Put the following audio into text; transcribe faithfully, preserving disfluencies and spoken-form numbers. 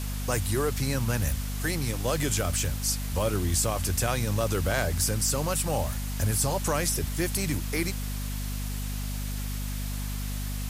Like European linen, premium luggage options, buttery soft Italian leather bags, and so much more. And it's all priced at fifty to eighty